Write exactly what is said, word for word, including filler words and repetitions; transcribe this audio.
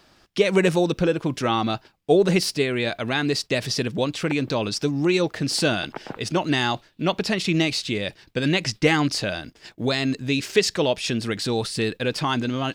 Get rid of all the political drama, all the hysteria around this deficit of one trillion dollars. The real concern is not now, not potentially next year, but the next downturn when the fiscal options are exhausted at a time that